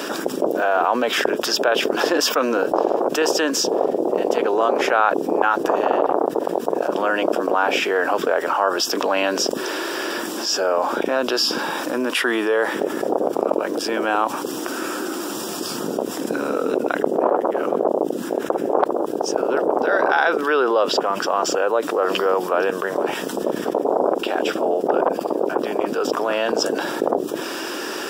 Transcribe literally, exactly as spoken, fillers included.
Uh, I'll make sure to dispatch from this from the distance and take a lung shot, not the head. Uh, learning from last year, and hopefully I can harvest the glands. So yeah, just in the tree there. I don't know if I can zoom out. Uh, there we go. So they're, they're, I really love skunks, honestly. I'd like to let them go, but I didn't bring my catch pole. But I do need those glands, and